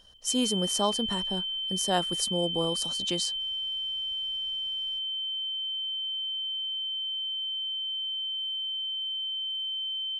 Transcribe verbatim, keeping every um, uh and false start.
Season with salt and pepper and serve with small boiled sausages.